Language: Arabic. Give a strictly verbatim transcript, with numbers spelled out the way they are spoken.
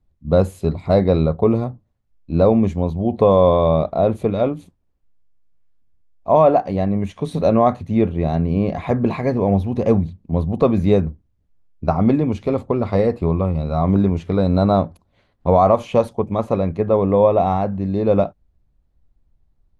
بس الحاجة اللي اكلها لو مش مظبوطة الف الالف. اه لا، يعني مش قصة انواع كتير، يعني ايه، احب الحاجة تبقى مظبوطة قوي، مظبوطة بزيادة. ده عامل لي مشكلة في كل حياتي والله، يعني ده عامل لي مشكلة ان انا ما بعرفش اسكت مثلا كده، واللي هو لا اعدي الليلة لا.